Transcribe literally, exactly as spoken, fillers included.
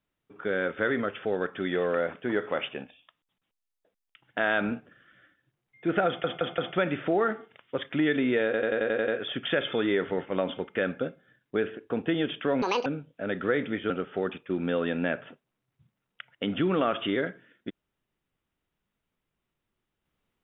look uh, very much forward to your uh, to your questions. Um, twenty twenty-four was clearly a successful year for Van Lanschot Kempen, with continued strong momentum and a great result of forty-two million net. In June last year,